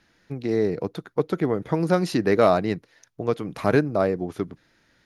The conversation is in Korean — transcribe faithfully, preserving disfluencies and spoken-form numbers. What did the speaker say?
게 어떻게 어떻게 보면 평상시 내가 아닌 뭔가 좀 다른 나의 모습을